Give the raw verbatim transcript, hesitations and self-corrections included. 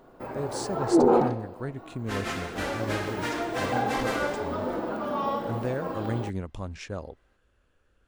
They have set us to carrying a great accumulation of analytics, and there, arranging it upon shelves.